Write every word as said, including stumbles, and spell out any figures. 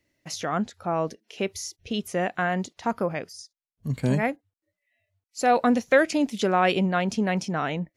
restaurant called Kip's Pizza and Taco House. Okay. Okay. So on the thirteenth of July in nineteen ninety-nine,